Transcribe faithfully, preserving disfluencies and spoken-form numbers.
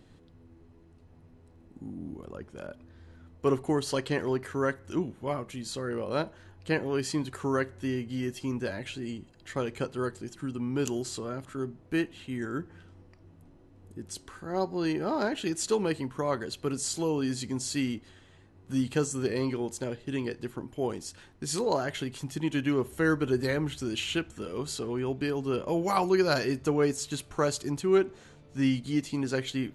Ooh, I like that. But of course, I can't really correct... Ooh, wow, geez, sorry about that. I can't really seem to correct the guillotine to actually try to cut directly through the middle, so after a bit here, it's probably... Oh, actually, it's still making progress, but it's slowly, as you can see, the, because of the angle, it's now hitting at different points. This will actually continue to do a fair bit of damage to the ship, though, so you'll be able to... Oh, wow, look at that. It, the way it's just pressed into it, the guillotine is actually